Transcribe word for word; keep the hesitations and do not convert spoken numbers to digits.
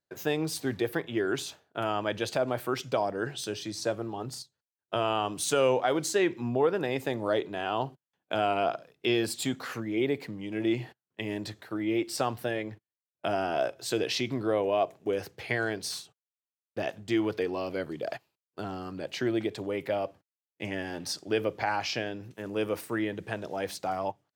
things through different years. Um, I just had my first daughter, so she's seven months. Um, so I would say more than anything right now uh, is to create a community and to create something uh, so that she can grow up with parents that do what they love every day, um, that truly get to wake up and live a passion and live a free, independent lifestyle.